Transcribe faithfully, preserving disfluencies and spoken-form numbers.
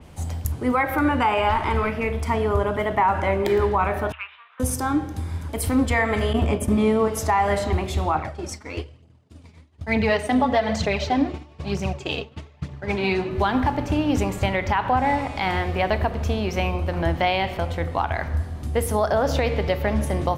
We work for Mabea, and we're here to tell you a little bit about their new water filtration system. It's from Germany, it's new, it's stylish, and it makes your water taste great. We're going to do a simple demonstration using tea. We're going to do one cup of tea using standard tap water and the other cup of tea using the Mabea filtered water. This will illustrate the difference in both